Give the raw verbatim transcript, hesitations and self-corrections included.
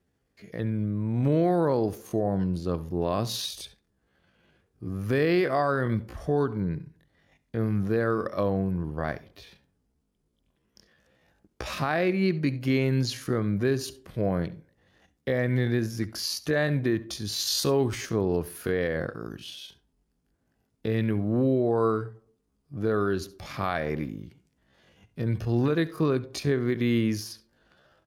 and moral forms of lust, they are important in their own right. Piety begins from this point, and it is extended to social affairs. In war, there is piety. In political activities,